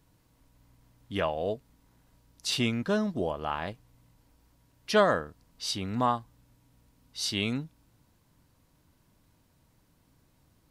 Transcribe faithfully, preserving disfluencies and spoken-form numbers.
有，请跟我来。这儿行吗？行。